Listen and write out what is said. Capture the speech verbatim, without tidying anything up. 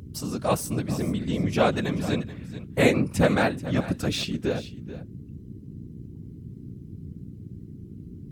Bağımsızlık aslında bizim milli mücadelemizin en temel yapı taşıydı.